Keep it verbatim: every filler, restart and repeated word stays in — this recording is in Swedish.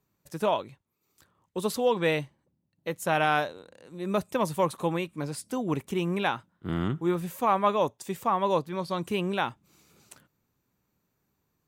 efter ett tag. Och så såg vi ett så här, vi mötte en massa folk som kom och gick med en så stor kringla. Mm. Och vi var, fy fan vad gott, fy fan vad gott, vi måste ha en kringla.